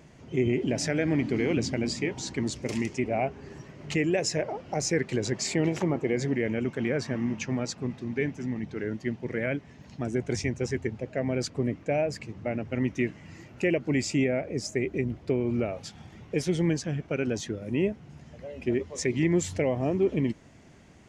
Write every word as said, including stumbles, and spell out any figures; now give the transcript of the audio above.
eh, la sala de monitoreo, la sala C I E P S, que nos permitirá que las, hacer que las acciones en materia de seguridad en la localidad sean mucho más contundentes, monitoreo en tiempo real, más de trescientas setenta cámaras conectadas que van a permitir que la policía esté en todos lados. Esto es un mensaje para la ciudadanía, que seguimos trabajando en el